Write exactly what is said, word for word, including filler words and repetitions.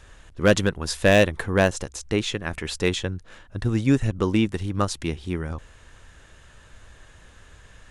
The regiment was fed and caressed at station after station until the youth had believed that he must be a hero.